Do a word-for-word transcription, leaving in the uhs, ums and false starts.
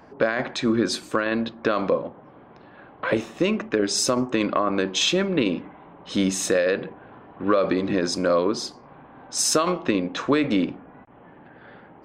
back to his friend Dumbo. "I think there's something on the chimney," he said, rubbing his nose. "Something twiggy."